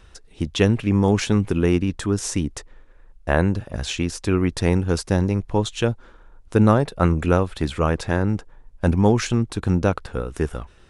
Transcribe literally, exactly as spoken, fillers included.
He gently motioned the lady to a seat, and, as she still retained her standing posture, the knight ungloved his right hand and motioned to conduct her thither.